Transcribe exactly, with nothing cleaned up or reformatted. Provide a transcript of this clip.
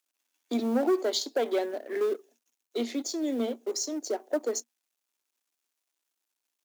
Il mourut à Shippagan le et fut inhumé au cimetière protestant.